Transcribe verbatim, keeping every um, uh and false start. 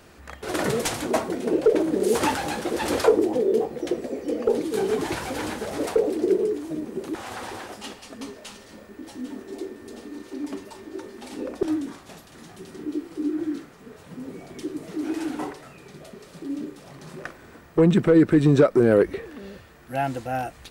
When do you pair your pigeons up then, Eric? Round about